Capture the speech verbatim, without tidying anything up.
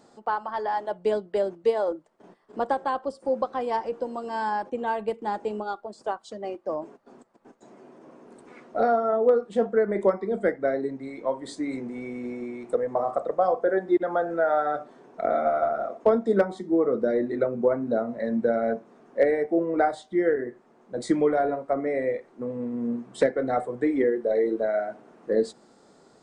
pamahalaan na build, build, build. Matatapos po ba kaya itong mga tinarget nating mga construction na ito? Uh, well, syempre may konting effect dahil hindi, obviously, hindi kami makakatrabaho. Pero hindi naman na uh, uh, konti lang siguro dahil ilang buwan lang. And uh, eh, kung last year, nagsimula lang kami nung second half of the year dahil na uh,